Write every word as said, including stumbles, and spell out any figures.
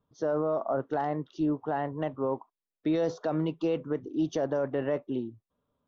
server or client-queue client network, peers communicate with each other directly.